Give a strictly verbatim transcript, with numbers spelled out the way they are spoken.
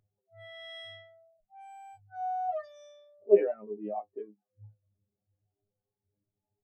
Play around with the octave.